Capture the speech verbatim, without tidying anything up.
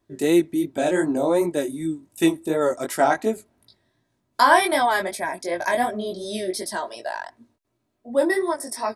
they be better knowing that you think they're attractive? I know I'm attractive. I don't need you to tell me that. Women want to talk